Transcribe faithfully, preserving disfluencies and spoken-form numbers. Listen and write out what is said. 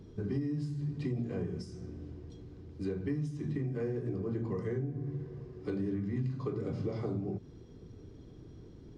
The best ten ayahs, the best ten ayah in the Holy Quran, and he revealed قد أفلح المؤمنون.